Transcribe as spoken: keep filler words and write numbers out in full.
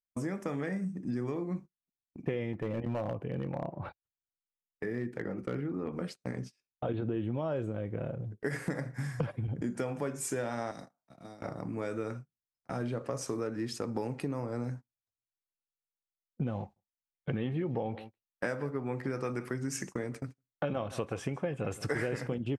Sozinho também, de logo? Tem, tem animal, tem animal. Eita, agora tu ajudou bastante. Ajudei demais, né, cara? Então pode ser a, a moeda. Ah, já passou da lista. Bom que não é, né? Não, eu nem vi o Bonk. É porque o Bonk já tá depois dos cinquenta. Ah, não, só tá cinquenta. Se tu quiser expandir